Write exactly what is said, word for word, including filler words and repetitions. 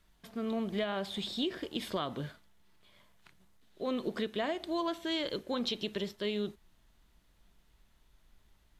В основном для сухих и слабых. Он укрепляет волосы, кончики пристают